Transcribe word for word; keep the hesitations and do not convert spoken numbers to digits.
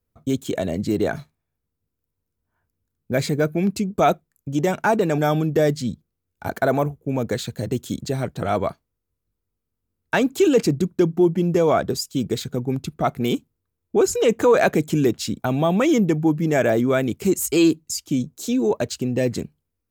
yake a Najeriya. Gashaka Community Park gidan adana namun daji a ƙaramar hukumar Gashaka da ke jihar Taraba. An killace duk dabbobin dawa da suke Gashaka Community Park ne? Wasu ne kawai aka killace, amma manyan dabbobi na rayuwa ne kai tsaye suke kiwo a cikin dajin.